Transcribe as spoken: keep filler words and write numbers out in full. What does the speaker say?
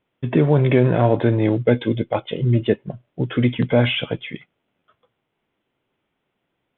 De Wangen a ordonné au bateau de partir immédiatement, ou tout l'équipage serait tué.